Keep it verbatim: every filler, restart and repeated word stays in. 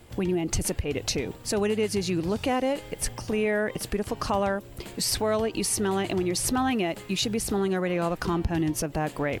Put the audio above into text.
when you anticipate it to. So what it is is you look at it, it's clear, it's beautiful color, you swirl it, you smell it, and when you're smelling it, you should be smelling already all the components of that grape.